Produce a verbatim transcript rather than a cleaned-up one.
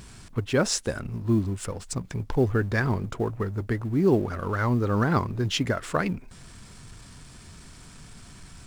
But just then Lulu felt something pull her down toward where the big wheel went around and around, and she got frightened.